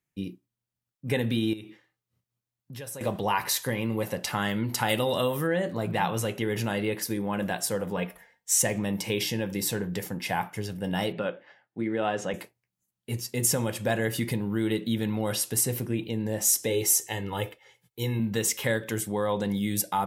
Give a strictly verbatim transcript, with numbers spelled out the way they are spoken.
going to be just like a black screen with a time title over it. Like that was like the original idea, because we wanted that sort of like segmentation of these sort of different chapters of the night. But we realized like it's it's so much better if you can root it even more specifically in this space and like in this character's world, and use